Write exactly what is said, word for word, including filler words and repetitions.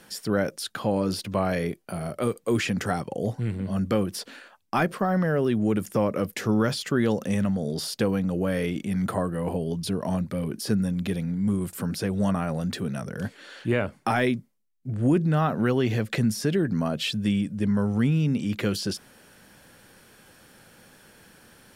threats caused by uh, o- ocean travel mm-hmm. on boats, I primarily would have thought of terrestrial animals stowing away in cargo holds or on boats and then getting moved from, say, one island to another. Yeah. I would not really have considered much the, the marine ecosystem.